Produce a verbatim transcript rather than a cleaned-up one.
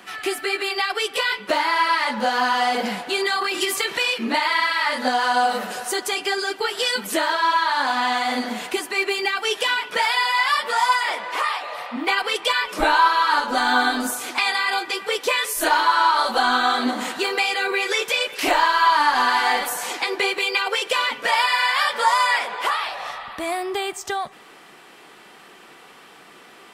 Cause baby, now we got bad blood. You know it used to be mad love. So take a look what you've done. Cause baby, now we got bad blood. Hey! Now we got problems, and I don't think we can solve them. You made a really deep cut, and baby, now we got bad blood. Hey! Band-Aids don't